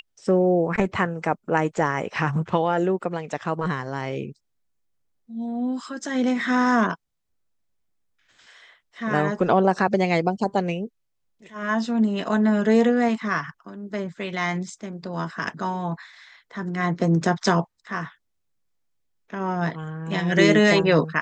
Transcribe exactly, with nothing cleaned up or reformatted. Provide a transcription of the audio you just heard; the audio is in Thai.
สู้ให้ทันกับรายจ่ายค่ะเพราะว่าลูกกำลังจะเข้ามหาลัยโอ้เข้าใจเลยค่ะค่แล้วคุณะอ้นล่ะคะเป็นยังไงบ้างคะตอนนี้ค่ะช่วงนี้อ้นเรื่อยๆค่ะอ้นเป็นฟรีแลนซ์เต็มตัวค่ะก็ทำงานเป็นจ็อบๆค่ะก็อ่ายังเรดีื่อยจังๆอยู่ค่ะ